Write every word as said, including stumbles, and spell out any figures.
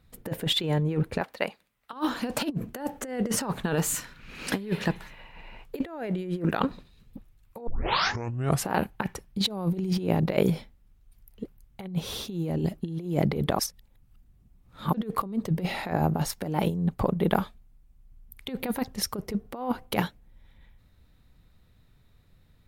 lite för sen julklapp till dig. Ja, jag tänkte att det saknades en julklapp. Idag är det ju juldagen. Och jag så här, att jag vill ge dig en hel ledig dag. Du kommer inte behöva spela in podd idag. Du kan faktiskt gå tillbaka